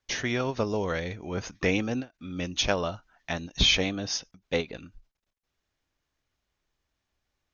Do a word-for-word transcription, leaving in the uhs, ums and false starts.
Trio Valore with Damon Minchella and Seamus Bagan.